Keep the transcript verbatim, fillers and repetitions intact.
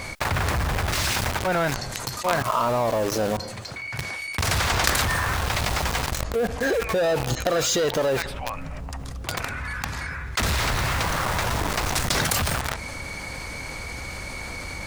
وين وين وين؟ انا ورا الزلمه. ترى الشيء ترى